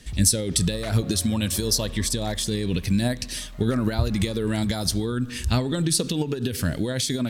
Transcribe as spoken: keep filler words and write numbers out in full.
And so today, I hope this morning feels like you're still actually able to connect. We're going to rally together around God's word. Uh, we're going to do something a little bit different. We're actually going